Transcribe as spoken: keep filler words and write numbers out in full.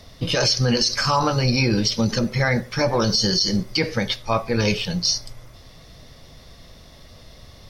Adjustment is commonly used when comparing prevalences in different populations.